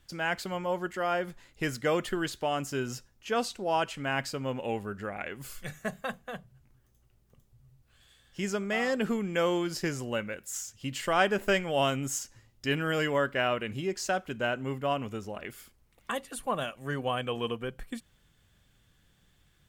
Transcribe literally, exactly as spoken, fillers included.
Maximum Overdrive, his go-to response is, just watch Maximum Overdrive. He's a man who knows his limits. He tried a thing once, didn't really work out, and he accepted that and moved on with his life. I just want to rewind a little bit, because